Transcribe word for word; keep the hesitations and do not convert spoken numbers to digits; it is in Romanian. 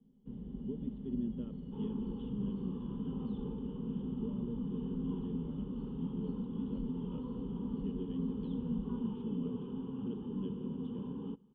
Vom experimenta pierderi și neamuri actuală, prăpădire, marță, divorț, dizabilitate, pierderea independenței, șomaj, răsturnări comerciale.